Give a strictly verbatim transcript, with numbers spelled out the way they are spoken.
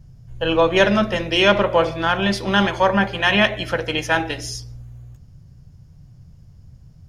El gobierno tendió a proporcionarles una mejor maquinaria y fertilizantes.